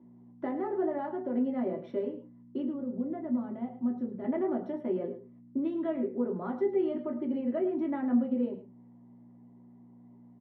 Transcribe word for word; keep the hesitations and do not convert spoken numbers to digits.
தன்னார்வலராக தொடங்கினாய் அக்ஷய். இது ஒரு உன்னதமான மற்றும் தன்னலமற்ற செயல். நீங்கள் ஒரு மாற்றத்தை ஏற்படுத்துகிறீர்கள் என்று நான் நம்புகிறேன்.